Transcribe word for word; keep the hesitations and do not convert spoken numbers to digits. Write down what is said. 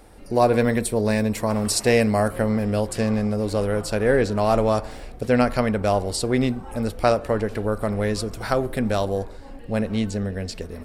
A lot of immigrants will land in Toronto and stay in Markham and Milton and those other outside areas in Ottawa, but they're not coming to Belleville. So we need, in this pilot project, to work on ways of how can Belleville, when it needs immigrants, get in.